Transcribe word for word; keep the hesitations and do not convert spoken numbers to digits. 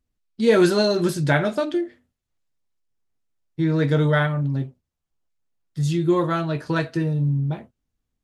Yeah, was it was it Dino Thunder? You like go around like did you go around like collecting Mac?